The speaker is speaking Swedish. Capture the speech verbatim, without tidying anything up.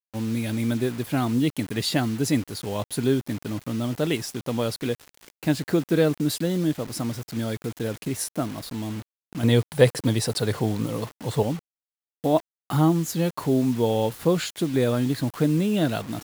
någon mening, men det, det framgick inte, det kändes inte så, absolut inte någon fundamentalist, utan vad jag skulle, kanske kulturellt muslim ungefär på samma sätt som jag är kulturellt kristen, alltså man, man är uppväxt med vissa traditioner och, och så. Och hans reaktion var, först så blev han ju liksom generad